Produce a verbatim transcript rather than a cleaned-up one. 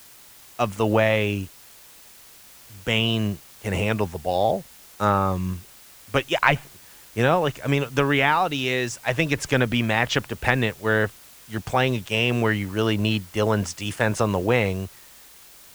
of the way Bane can handle the ball. Um, but yeah, I, you know, like, I mean, the reality is I think it's going to be matchup dependent, where if you're playing a game where you really need Dillon's defense on the wing,